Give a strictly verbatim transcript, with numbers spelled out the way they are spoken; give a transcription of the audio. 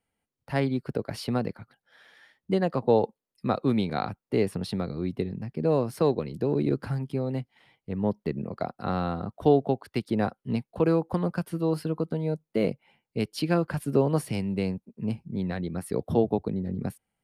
大陸とか島で書く。で、なんかこう、まあ、海があって、その島が浮いてるんだけど、相互にどういう関係をね、え、持ってるのか、あー広告的な、ね、これをこの活動をすることによって、え、違う活動の宣伝ね、になりますよ。広告になります。